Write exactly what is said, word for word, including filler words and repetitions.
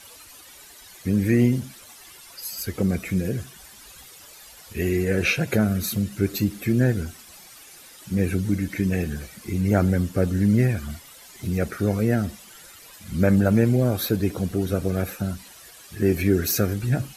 Une vie, c'est comme un tunnel, et à chacun son petit tunnel. Mais au bout du tunnel, il n'y a même pas de lumière, il n'y a plus rien. Même la mémoire se décompose avant la fin. Les vieux le savent bien.